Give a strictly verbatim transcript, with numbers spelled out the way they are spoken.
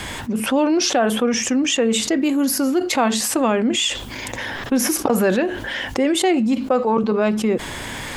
Sormuşlar, soruşturmuşlar işte, bir hırsızlık çarşısı varmış. Hırsız pazarı. Demişler ki git bak orada belki